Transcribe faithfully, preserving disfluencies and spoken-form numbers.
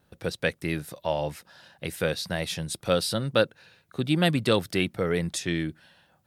the perspective of a First Nations person, but could you maybe delve deeper into